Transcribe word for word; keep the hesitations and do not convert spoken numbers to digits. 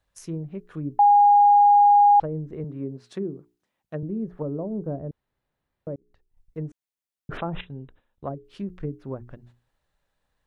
seen hickory Plains Indians too, and these were longer and straight, in fashioned like Cupid's weapon.